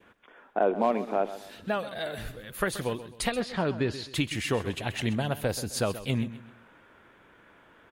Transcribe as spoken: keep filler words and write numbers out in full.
Uh, good morning, Pat. Now, uh, first of all, tell us how this teacher shortage actually manifests itself in